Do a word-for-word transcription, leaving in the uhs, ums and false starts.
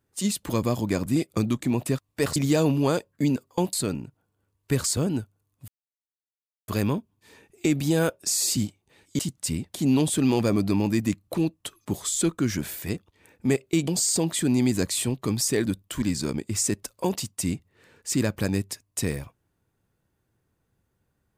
six pour avoir regardé un documentaire. Il y a au moins une personne. Personne? Vraiment? Eh bien, si. Cité qui non seulement va me demander des comptes pour ce que je fais, mais également sanctionner mes actions comme celles de tous les hommes. Et cette entité, c'est la planète Terre.